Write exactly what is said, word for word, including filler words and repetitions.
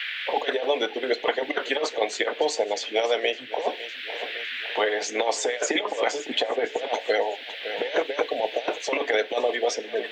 O allá donde tú vives, por ejemplo, aquí los conciertos en la Ciudad de México, pues no sé, así lo podrás escuchar de fuera, pero ver, ver como tal, solo que de plano vivas en medio.